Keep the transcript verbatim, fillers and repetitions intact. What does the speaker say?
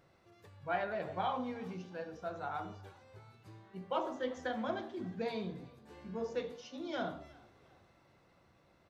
vai elevar o nível de estresse dessas aves, e possa ser que semana que vem, que você tinha